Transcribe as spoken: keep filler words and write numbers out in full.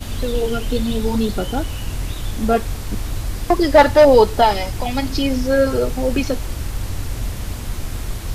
तो होगा कि नहीं वो नहीं पता, बट घर पे होता है, कॉमन चीज हो भी सकती